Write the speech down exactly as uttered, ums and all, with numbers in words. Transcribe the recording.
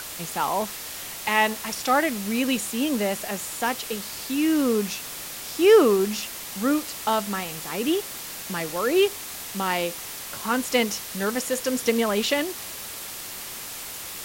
myself. And I started really seeing this as such a huge, huge root of my anxiety, my worry, my constant nervous system stimulation.